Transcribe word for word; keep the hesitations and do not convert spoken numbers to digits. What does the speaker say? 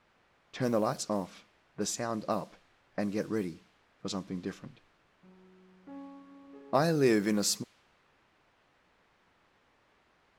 Turn the lights off, the sound up, and get ready for something different. I live in a small